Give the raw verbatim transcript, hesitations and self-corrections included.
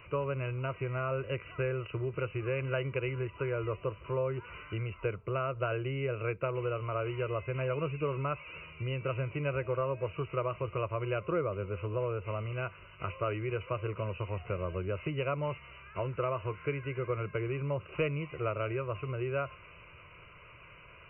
Beethoven, el Nacional, Excel, Subú President, La increíble historia del doctor Floyd y mister Platt, Dalí, El retablo de las maravillas, La cena y algunos títulos más, mientras en cine recordado por sus trabajos con la familia Trueba, desde Soldado de Salamina hasta Vivir es fácil con los ojos cerrados. Y así llegamos a un trabajo crítico con el periodismo Zenit, la realidad a su medida,